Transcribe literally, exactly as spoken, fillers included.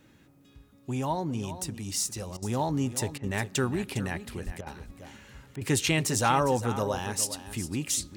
We all need to be still. We all need to connect or reconnect with God. Because chances are over the last few weeks,